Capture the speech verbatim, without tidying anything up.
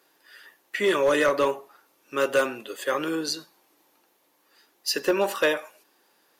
Puis en regardant madame de Ferneuse: — C'était mon frère.